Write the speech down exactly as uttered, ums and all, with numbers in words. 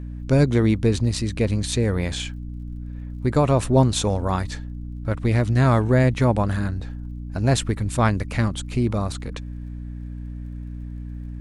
Burglary business is getting serious. We got off once all right, but we have now a rare job on hand, unless we can find the Count's key basket.